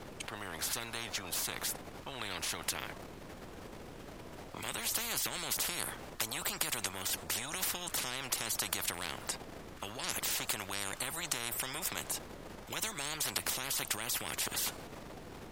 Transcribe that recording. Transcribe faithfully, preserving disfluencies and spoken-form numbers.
Premiering Sunday, June sixth, only on Showtime. Mother's Day is almost here, and you can get her the most beautiful, time-tested gift around. A watch she can wear every day for movement. Whether mom's into classic dress watches